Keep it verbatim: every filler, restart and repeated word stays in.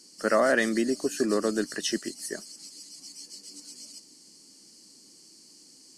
però era in bilico sull'orlo del precipizio.